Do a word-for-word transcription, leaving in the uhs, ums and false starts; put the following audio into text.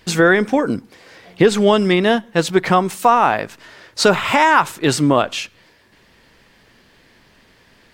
It's very important. His one mina has become five. So half as much.